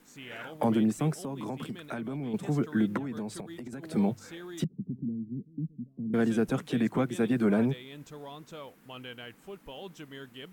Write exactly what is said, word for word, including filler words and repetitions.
En deux mille cinq sort Grand Prix, album où on trouve Le Beau et Dansant, exactement, titre popularisé aussi par le réalisateur québécois Xavier Dolan.